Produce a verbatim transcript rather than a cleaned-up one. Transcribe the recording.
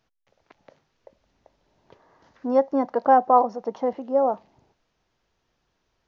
нет нет какая пауза ты че офигела